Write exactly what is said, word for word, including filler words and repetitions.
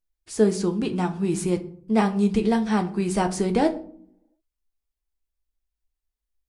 rơi xuống bị nàng hủy diệt. Nàng nhìn Thịnh Lăng Hàn quỳ rạp dưới đất,